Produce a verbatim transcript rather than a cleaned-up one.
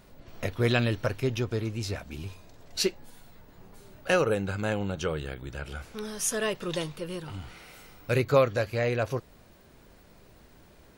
È quella nel parcheggio per i disabili? Sì. È orrenda, ma è una gioia guidarla. Sarai prudente, vero? Ricorda che hai la fortuna.